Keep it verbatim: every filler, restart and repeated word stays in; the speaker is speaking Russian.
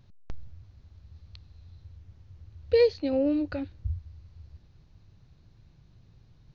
песня умка